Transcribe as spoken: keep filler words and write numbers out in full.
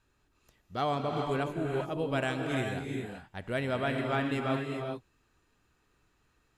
bawamba mutola kuwo abo barangirira atwani babandi bane